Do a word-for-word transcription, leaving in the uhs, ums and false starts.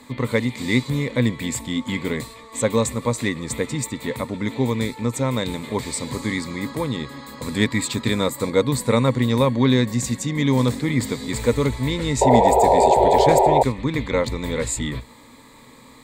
проходить летние Олимпийские игры. Согласно последней статистике, опубликованной Национальным офисом по туризму Японии, в две тысячи тринадцатом году страна приняла более десяти миллионов туристов, из которых менее семидесяти тысяч путешественников были гражданами России.